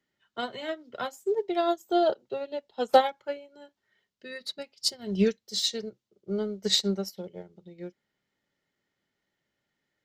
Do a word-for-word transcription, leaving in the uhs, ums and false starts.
A yani, aslında biraz da böyle pazar payını büyütmek için, hani, yurt dışının dışında söylüyorum bunu, yurt